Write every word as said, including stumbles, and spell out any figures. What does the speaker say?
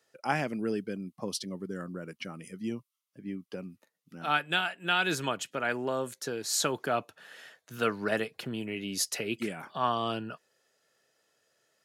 I haven't really been posting over there on Reddit, Johnny. Have you? Have you done? No. Uh, not not as much, but I love to soak up the Reddit community's take yeah. on